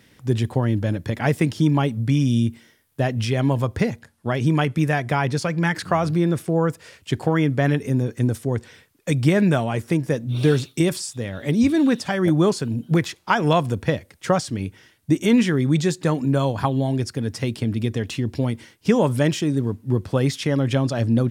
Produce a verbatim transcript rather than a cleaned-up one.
the Ja'Cory Bennett pick. I think he might be that gem of a pick, right? He might be that guy, just like Max Crosby in the fourth, Ja'Cory Bennett in the in the fourth. Again, though, I think that there's ifs there. And even with Tyree Wilson, which I love the pick, trust me, the injury, we just don't know how long it's going to take him to get there. To your point, he'll eventually re- replace Chandler Jones. I have no